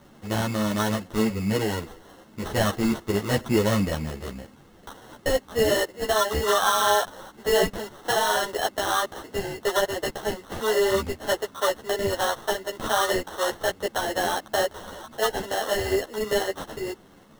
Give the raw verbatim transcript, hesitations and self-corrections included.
down there, and I went through the middle of the southeast, but it left you alone down there, didn't it? It did. You know, we were all very concerned about the, the weather that came through because, of course, many of our friends and colleagues were affected by that. But ultimately, we managed to